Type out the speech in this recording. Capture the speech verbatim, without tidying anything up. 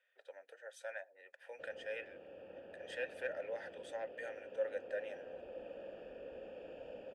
تمنتاشر سنة يعني بوفون كان شايل كان شايل فرقة لوحده وصعد بيها من الدرجة التانية.